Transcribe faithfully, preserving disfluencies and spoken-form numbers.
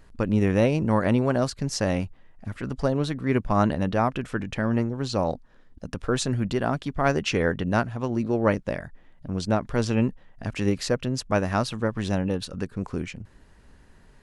but neither they nor anyone else can say, after the plan was agreed upon and adopted for determining the result, that the person who did occupy the chair did not have a legal right there, and was not president after the acceptance by the House of Representatives of the conclusion.